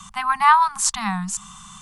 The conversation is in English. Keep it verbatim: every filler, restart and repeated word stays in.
They were now on the stairs.